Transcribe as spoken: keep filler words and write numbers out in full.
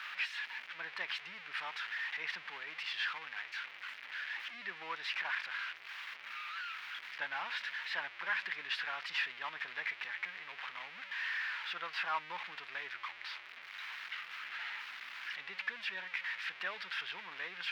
Maar de tekst die het bevat, heeft een poëtische schoonheid. Ieder woord is krachtig. Daarnaast zijn er prachtige illustraties van Janneke Lekkerkerker in opgenomen, zodat het verhaal nog meer tot leven komt. In dit kunstwerk vertelt het verzonnen levens